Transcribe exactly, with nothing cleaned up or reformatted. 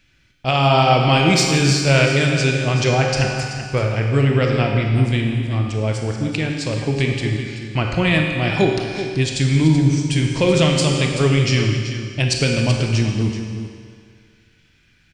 Uh, my lease is uh, ends in, on July tenth, but I'd really rather not be moving on July fourth weekend, so I'm hoping to, my plan, my hope is to move, to close on something early June and spend the month of June moving.